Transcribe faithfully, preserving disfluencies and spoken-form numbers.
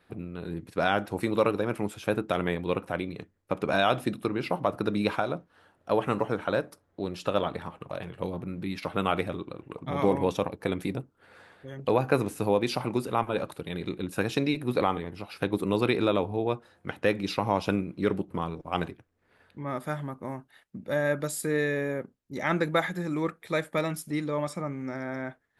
بن- بتبقى قاعد، هو في مدرج دايما في المستشفيات التعليميه، مدرج تعليمي يعني، فبتبقى قاعد في دكتور بيشرح، بعد كده بيجي حاله، او احنا نروح للحالات ونشتغل عليها احنا بقى، يعني اللي هو بن- بيشرح لنا عليها ال- اه الموضوع اللي هو اه شرح اتكلم فيه ده، فهمت. وهكذا. بس هو بيشرح الجزء العملي اكتر، يعني ال- السكاشن دي الجزء العملي، يعني ما بيشرحش فيها الجزء النظري الا لو هو محتاج يشرحه عشان يربط مع العملي. ما فاهمك اه. آه، بس آه، عندك بقى حته الورك لايف بالانس دي اللي هو مثلا